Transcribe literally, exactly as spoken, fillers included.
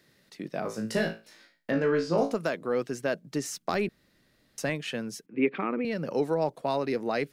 two thousand ten. And the result of that growth is that despite sanctions, the economy and the overall quality of life